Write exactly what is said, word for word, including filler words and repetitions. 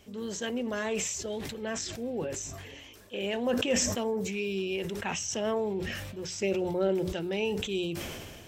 dos animais soltos nas ruas. É uma questão de educação do ser humano também, que